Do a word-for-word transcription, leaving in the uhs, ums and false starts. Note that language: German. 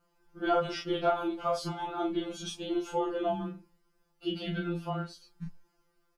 Werden später Anpassungen an dem System vorgenommen? Gegebenenfalls.